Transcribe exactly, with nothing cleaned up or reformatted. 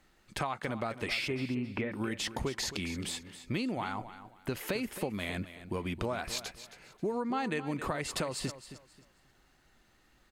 talking about the shady get-rich-quick schemes. Meanwhile, the faithful man will be blessed. We're reminded when Christ tells his